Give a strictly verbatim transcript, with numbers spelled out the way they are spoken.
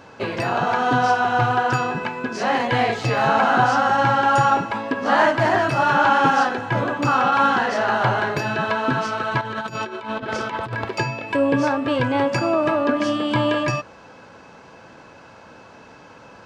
तुम बिन कोई